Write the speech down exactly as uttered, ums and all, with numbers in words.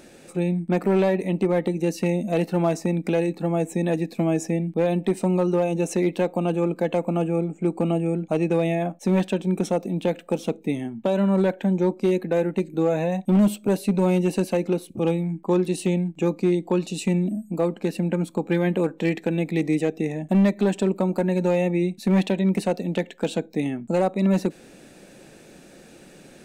Macrolide antibiotic जैसे erythromycin, clarithromycin, azithromycin व antifungal दवाएं जैसे इट्राकोनाजोल, कैटाकोनाजोल, फ्लूकोनाजोल आदि दवाएं सिमेस्टेटिन के साथ इंटरेक्ट कर सकती हैं। स्पाइरोनोलेक्टिन जो कि एक डाययूरेटिक दवा है। इम्यूनोसप्रेसिव दवाएं जैसे साइक्लोस्पोरिन, कोलचिसिन जो कि कोलचिसिन गाउट के सिम्टम्स को प्रिवेंट और ट्रीट करने के लिए दी जाती है। अन्य कोलेस्ट्रॉल कम करने की दवाएं भी सिमेस्टेटिन के साथ इंटरेक्ट कर सकती हैं। अगर आप इनमें से